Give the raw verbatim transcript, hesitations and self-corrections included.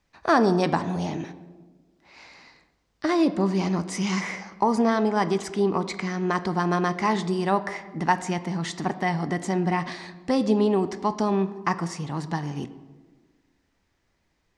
Ani nebanujem. Aj po Vianociach oznámila detským očkám Matová mama každý rok dvadsiateho štvrtého decembra päť minút potom, ako si rozbalili